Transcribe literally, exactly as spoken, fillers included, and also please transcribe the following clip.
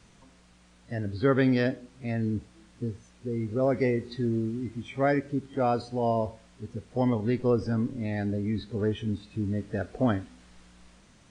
and observing it, and this, they relegate it to, if you try to keep Jaws law, it's a form of legalism, and they use Galatians to make that point.